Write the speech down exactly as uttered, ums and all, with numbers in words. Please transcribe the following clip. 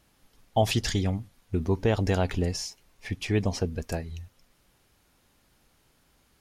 Amphitryon, le beau-père d'Héraclès, fut tué dans cette bataille.